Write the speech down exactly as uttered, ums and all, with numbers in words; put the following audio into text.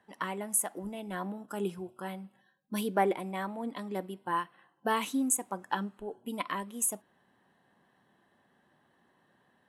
Alang sa una namong kalihukan, mahibalaan namon ang labi pa, bahin sa pag-ampo pinaagi sa